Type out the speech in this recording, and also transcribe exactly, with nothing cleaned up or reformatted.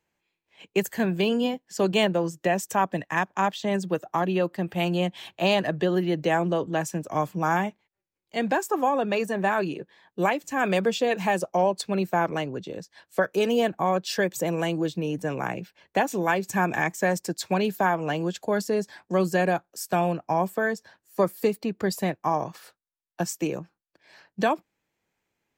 It's convenient. So again, those desktop and app options with audio companion and ability to download lessons offline. And best of all, amazing value. Lifetime membership has all twenty-five languages for any and all trips and language needs in life. That's lifetime access to twenty-five language courses Rosetta Stone offers for fifty percent off. A steal. Don't